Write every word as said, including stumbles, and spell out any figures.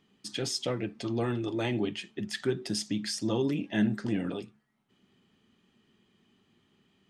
just started to learn the language, it's good to speak slowly and clearly.